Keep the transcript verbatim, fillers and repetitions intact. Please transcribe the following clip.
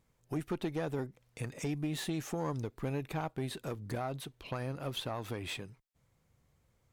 We've put together in A B C form the printed copies of God's plan of salvation.